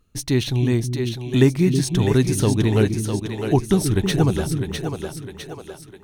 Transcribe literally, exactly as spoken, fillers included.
സ്റ്റേഷനിലെ സ്റ്റേഷനിലെ luggage storage സൗകര്യങ്ങൾ ഒട്ടും സുരക്ഷിതമല്ല സുരക്ഷിതമല്ല സുരക്ഷിതമല്ല